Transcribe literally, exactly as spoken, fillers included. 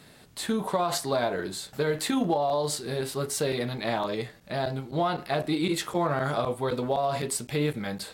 two crossed ladders. There are two walls, is, let's say in an alley, and one at the each corner of where the wall hits the pavement,